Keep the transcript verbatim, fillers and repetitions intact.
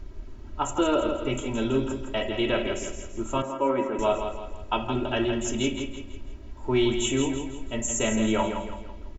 After taking a look at the database, we found stories about Abdul Alim Siddiq, Hui Chu, and Sam Leong.